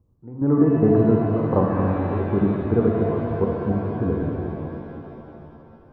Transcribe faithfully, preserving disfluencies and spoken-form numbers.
നിങ്ങളുടെ രേഖകൾ പ്രവർത്തനങ്ങളുടെ ഒരു ചിത്രവശമാണ്